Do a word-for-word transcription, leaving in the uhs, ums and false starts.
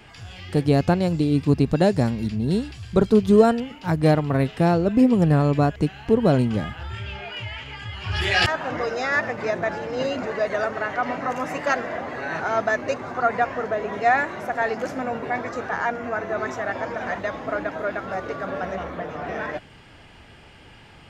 Kegiatan yang diikuti pedagang ini bertujuan agar mereka lebih mengenal batik Purbalingga. Tentunya kegiatan ini juga dalam rangka mempromosikan uh, batik produk Purbalingga sekaligus menumbuhkan kecintaan warga masyarakat terhadap produk-produk batik Kabupaten Purbalingga.